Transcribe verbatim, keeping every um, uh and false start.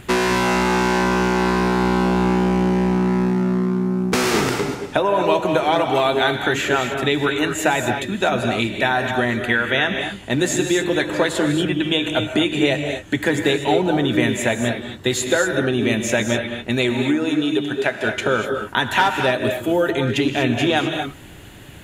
Hello and welcome to Autoblog. I'm Chris Shunk. Today we're inside the two thousand eight Dodge Grand Caravan, and this is a vehicle that Chrysler needed to make a big hit because they own the minivan segment, they started the minivan segment, and they really need to protect their turf. On top of that, with Ford and, G and G M